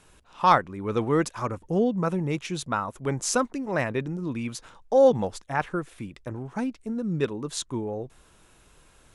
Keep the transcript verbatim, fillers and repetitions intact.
Hardly were the words out of Old Mother Nature's mouth when something landed in the leaves almost at her feet and right in the middle of school.